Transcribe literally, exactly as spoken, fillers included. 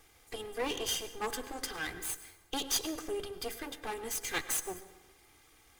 been reissued multiple times, each including different bonus tracks for